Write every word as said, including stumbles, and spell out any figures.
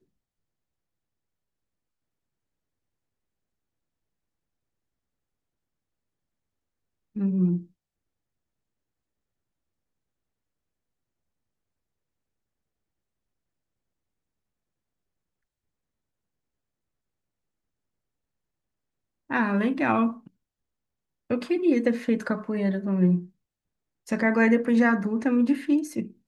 Uhum. Ah, legal. Eu queria ter feito capoeira também. Só que agora, depois de adulta, é muito difícil.